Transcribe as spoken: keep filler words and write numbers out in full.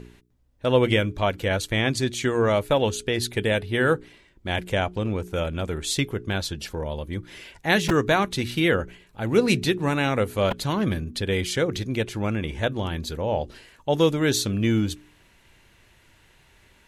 Hello again, podcast fans. It's your uh, fellow space cadet here, Matt Kaplan, with uh, another secret message for all of you. As you're about to hear, I really did run out of uh, time in today's show. Didn't get to run any headlines at all, although there is some news